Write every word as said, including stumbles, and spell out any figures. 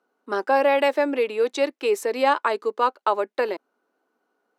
म्हाका red FM रेडीयोचेर केसरिया आयकुपाक आवडटलें